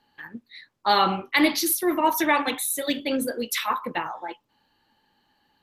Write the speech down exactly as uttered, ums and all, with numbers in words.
Um, and it just revolves around like silly things that we talk about, like